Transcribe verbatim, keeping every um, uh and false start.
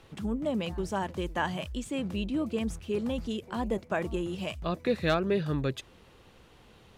ढूंढने में गुजार देता है। इसे वीडियो गेम्स खेलने की आदत पड़ गई है। आपके ख्याल में हम बच्चों